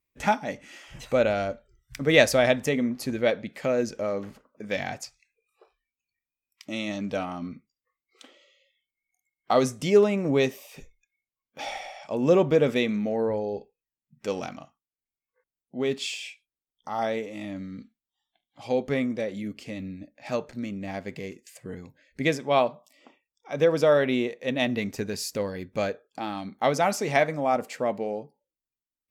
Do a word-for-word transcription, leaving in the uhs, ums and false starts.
die. But uh, but yeah, so I had to take him to the vet because of that. And um, I was dealing with a little bit of a moral dilemma, which I am hoping that you can help me navigate through. Because, well, there was already an ending to this story, but um, I was honestly having a lot of trouble